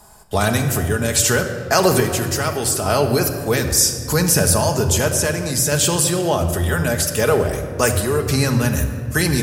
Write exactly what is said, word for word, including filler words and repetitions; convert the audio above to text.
Planning for your next trip? Elevate your travel style with Quince. Quince has all the jet-setting essentials you'll want for your next getaway, like European linen, premium